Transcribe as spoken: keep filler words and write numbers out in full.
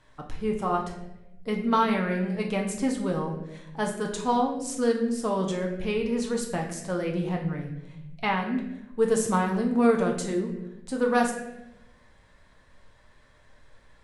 Up, he thought, admiring against his will, as the tall, slim soldier paid his respects to Lady Henry, and, with a smiling word or two, to the rest